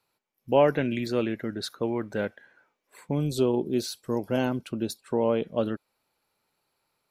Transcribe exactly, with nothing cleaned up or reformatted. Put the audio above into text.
Bart and Lisa later discover that Funzo is programmed to destroy other